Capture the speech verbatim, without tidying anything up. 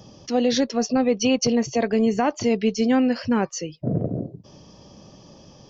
лежит в основе деятельности Организации Объединенных Наций.